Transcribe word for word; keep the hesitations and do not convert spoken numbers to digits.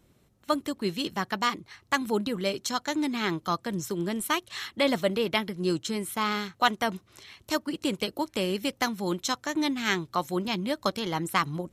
Vâng, thưa quý vị và các bạn, tăng vốn điều lệ cho các ngân hàng có cần dùng ngân sách, đây là vấn đề đang được nhiều chuyên gia quan tâm. Theo Quỹ tiền tệ quốc tế, việc tăng vốn cho các ngân hàng có vốn nhà nước có thể làm giảm một